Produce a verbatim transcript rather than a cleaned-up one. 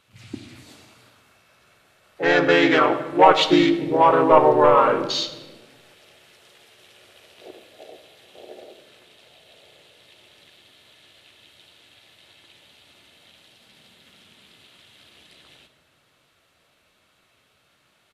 And there you go. Watch the water level rise.